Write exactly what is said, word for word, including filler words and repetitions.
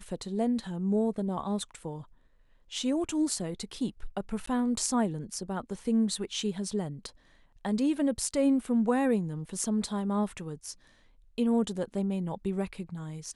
offer to lend her more than are asked for, she ought also to keep a profound silence about the things which she has lent, and even abstain from wearing them for some time afterwards, in order that they may not be recognized.